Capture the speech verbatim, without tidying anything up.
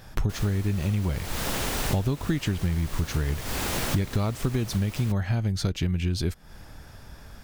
portrayed in any way. Although creatures may be portrayed, yet God forbids making or having such images if